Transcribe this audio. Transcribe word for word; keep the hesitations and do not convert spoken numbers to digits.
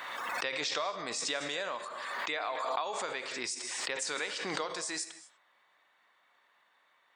der gestorben ist, ja mehr noch, der auch auferweckt ist, der zur Rechten Gottes ist